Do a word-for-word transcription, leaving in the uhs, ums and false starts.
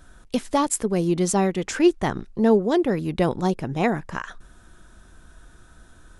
If that's the way you desire to treat them, no wonder you don't like America.